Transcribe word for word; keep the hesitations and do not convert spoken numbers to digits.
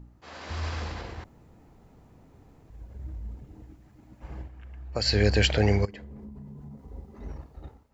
Посоветуй что-нибудь.